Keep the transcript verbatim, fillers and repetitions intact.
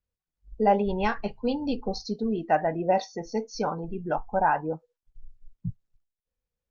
La linea è quindi costituita da diverse sezioni di blocco radio.